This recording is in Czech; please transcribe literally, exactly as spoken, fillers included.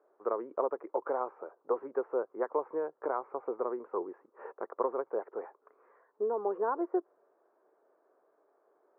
zdraví, ale taky o kráse. Dozvíte se, jak vlastně krása se zdravím souvisí. Tak prozraďte, jak to je. No možná by se